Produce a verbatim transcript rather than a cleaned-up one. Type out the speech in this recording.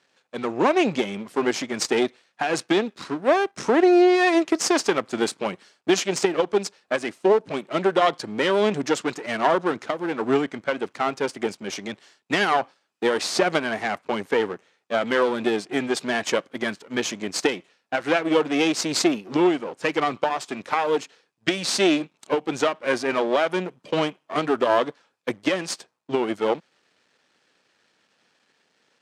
And the running game for Michigan State has been pr- pretty inconsistent up to this point. Michigan State opens as a four-point underdog to Maryland, who just went to Ann Arbor and covered in a really competitive contest against Michigan. Now they are a seven and a half point favorite. Uh, Maryland is in this matchup against Michigan State. After that, we go to the A C C. Louisville taking on Boston College. B C opens up as an eleven-point underdog against Louisville.